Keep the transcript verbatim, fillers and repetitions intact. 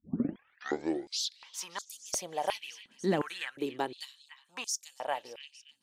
Si no tinguéssim la ràdio, l'hauríem d'inventar. Visca la ràdio!